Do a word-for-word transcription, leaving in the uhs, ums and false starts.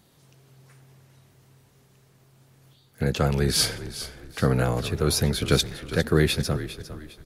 And in John Lee's terminology, those things are just decorations on